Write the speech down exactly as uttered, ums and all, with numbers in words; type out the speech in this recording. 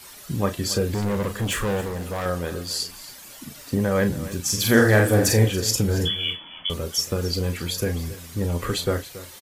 like you said, being able to control the environment is, you know, and it's, it's very advantageous to me. So that's, that is an interesting, you know, perspective.